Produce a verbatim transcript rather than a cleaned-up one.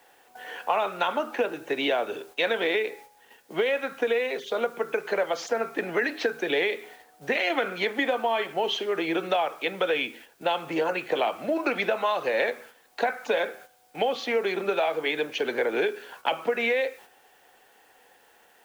ஆனால் நமக்கு அது தெரியாது. எனவே வேதத்திலே சொல்லப்பட்டிருக்கிற வசனத்தின் வெளிச்சத்திலே தேவன் எவ்விதமாய் மோசேயோடு இருந்தார் என்பதை நாம் தியானிக்கலாம். மூன்று விதமாக கர்த்தர் மோசேயோடு இருந்ததாக வேதம் சொல்கிறது. அப்படியே